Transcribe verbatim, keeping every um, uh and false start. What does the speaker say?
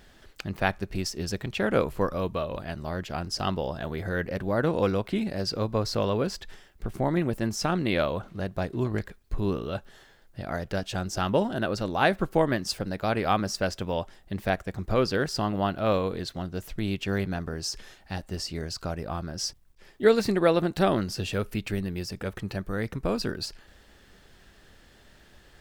In fact, the piece is a concerto for oboe and large ensemble, and we heard Eduardo Oloki as oboe soloist, performing with Insomnio, led by Ulrich Pohl. They are a Dutch ensemble, and that was a live performance from the Gaudi Amas Festival. In fact, the composer, Song-Won Oh, is one of the three jury members at this year's Gaudi Amas. You're listening to Relevant Tones, a show featuring the music of contemporary composers.